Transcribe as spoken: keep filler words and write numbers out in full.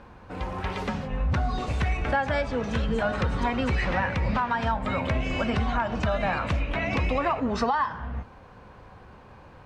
咱在一起，我们就一个要求，彩礼五十万。我爸妈养我不容易，我得给他一个交代啊。多多少？五十万？